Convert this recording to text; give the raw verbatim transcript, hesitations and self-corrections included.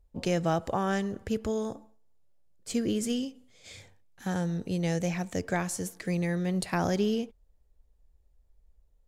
give up on people too easy. Um, you know, they have the grass is greener mentality.